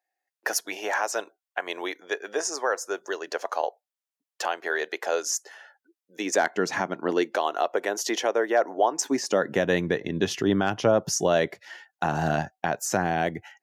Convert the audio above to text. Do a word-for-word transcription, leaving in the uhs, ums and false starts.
because we he hasn't. I mean, we th- this is where it's the really difficult time period because these actors haven't really gone up against each other yet. Once we start getting the industry matchups, like uh, at SAG